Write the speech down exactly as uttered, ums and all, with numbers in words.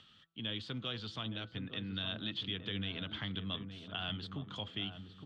You know, some guys are signed up and, and uh, literally are donating a pound a month. Um, it's called Coffee.